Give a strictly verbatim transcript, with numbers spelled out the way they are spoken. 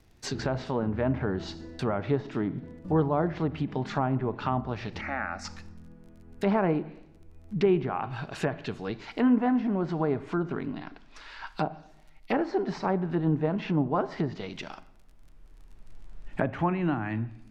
Successful inventors throughout history were largely people trying to accomplish a task. They had a day job, effectively, and invention was a way of furthering that. Uh, Edison decided that invention was his day job. At twenty-nine,